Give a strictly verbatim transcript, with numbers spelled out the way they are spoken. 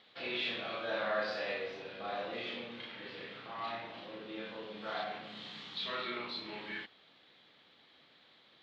Of that R S A, is it a violation, or is it a crime, a motor vehicle infraction? As far as we know, it's a motor vehicle.